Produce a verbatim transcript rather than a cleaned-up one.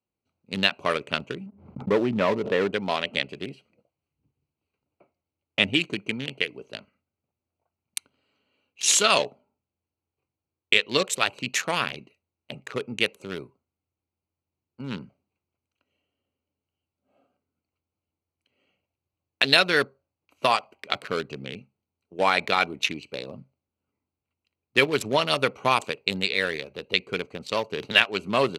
in that part of the country, but we know that they were demonic entities, and he could communicate with them. So, it looks like he tried and couldn't get through. Hmm. Another thought occurred to me, why God would choose Balaam. There was one other prophet in the area that they could have consulted, and that was Moses.